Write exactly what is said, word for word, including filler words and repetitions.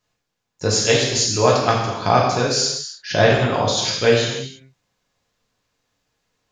Das Recht des Lord Advocates, Scheidungen auszusprechen